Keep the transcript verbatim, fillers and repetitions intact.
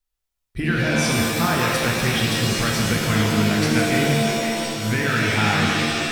Peter has some high expectations for the price of Bitcoin over the next decade. Very high.